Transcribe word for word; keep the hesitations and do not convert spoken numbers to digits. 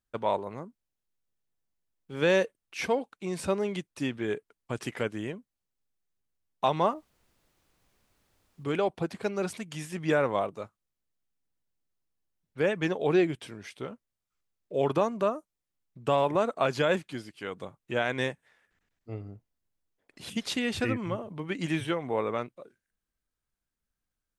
bağlanan ve çok insanın gittiği bir patika diyeyim. Ama böyle o patikanın arasında gizli bir yer vardı. Ve beni oraya götürmüştü. Oradan da dağlar acayip gözüküyordu. Yani Hı hı. hiç şey yaşadın Şey, mı? Bu bir illüzyon bu arada. Ben